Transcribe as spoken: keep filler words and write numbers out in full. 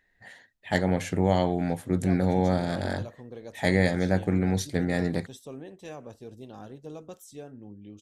حاجة مشروعة ومفروض Ciao إن a tutti hو i membri della حاجة Congregazione يعملها كل Nicea, مسلم يعني. contestualmente Abate ordinari dell'Abbazia Nullius.